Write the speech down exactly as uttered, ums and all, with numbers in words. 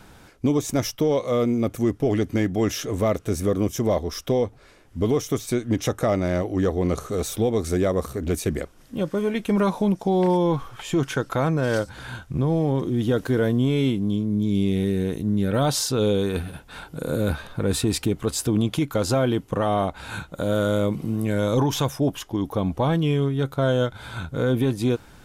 Ну вось на што, на твой погляд, найбольш варта звярнуць увагу? Што было штосьці нечаканае ў ягоных словах, заявах для цябе? Не, па вялікім рахунку все чаканае. Ну, як і раней, не, не, не раз э, э, расійскія прадстаўнікі казалі пра э, русафобскую кампанію, якая э, вядзе.